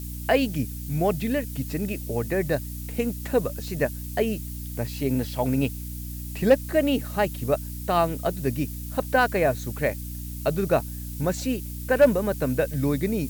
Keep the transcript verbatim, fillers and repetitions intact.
ꯑꯩꯒꯤ ꯃꯣꯗ꯭ꯌꯨꯂꯔ ꯀꯤꯆꯟꯒꯤ ꯑꯣꯔꯗꯔꯗ ꯊꯦꯡꯊꯕ ꯑꯁꯤꯗ ꯑꯩ ꯇꯁꯦꯡꯅ ꯁꯥꯎꯅꯤꯡꯉꯤ꯫ ꯊꯤꯜꯂꯛꯀꯅꯤ ꯍꯥꯏꯈꯤꯕ ꯇꯥꯡ ꯑꯗꯨꯗꯒꯤ ꯍꯞꯇꯥ ꯀꯌꯥ ꯁꯨꯈ꯭ꯔꯦ, ꯑꯗꯨꯒ ꯃꯁꯤ ꯀꯔꯝꯕ ꯃꯇꯝꯗ ꯂꯣꯏꯒꯅꯤ